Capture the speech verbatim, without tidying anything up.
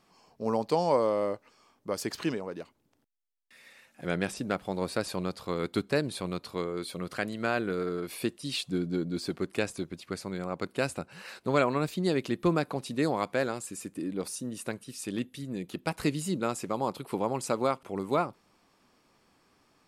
on l'entend euh, bah, s'exprimer, on va dire. Eh ben, merci de m'apprendre ça sur notre totem, sur notre, sur notre animal euh, fétiche de, de, de ce podcast, Petit Poisson deviendra podcast. Donc voilà, on en a fini avec les Pomacanthidae. On rappelle, hein, c'est, c'était, leur signe distinctif, c'est l'épine qui n'est pas très visible. Hein, c'est vraiment un truc, il faut vraiment le savoir pour le voir.